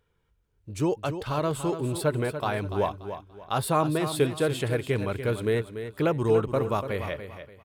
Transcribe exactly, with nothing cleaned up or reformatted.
جو اٹھارہ سو انسٹھ میں قائم ہوا آسام میں سلچر شہر کے مرکز میں کلب روڈ پر واقع ہے۔